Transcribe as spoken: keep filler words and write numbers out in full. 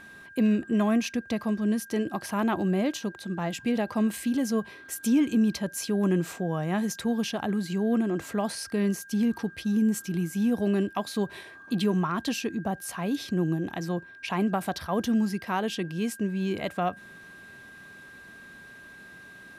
Im neuen Stück der Komponistin Oksana Omelchuk zum Beispiel, da kommen viele so Stilimitationen vor, ja, historische Allusionen und Floskeln, Stilkopien, Stilisierungen, auch so idiomatische Überzeichnungen, also scheinbar vertraute musikalische Gesten wie etwa